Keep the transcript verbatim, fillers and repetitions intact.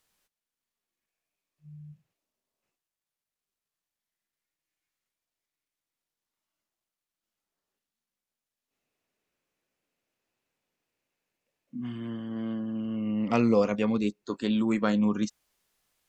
Mm, allora, abbiamo detto che lui va in un ristorante.